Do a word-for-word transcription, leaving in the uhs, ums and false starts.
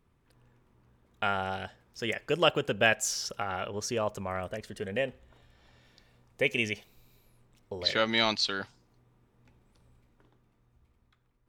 Uh, so yeah, good luck with the bets. Uh, we'll see y'all tomorrow. Thanks for tuning in. Take it easy. Later. Shove me on, sir.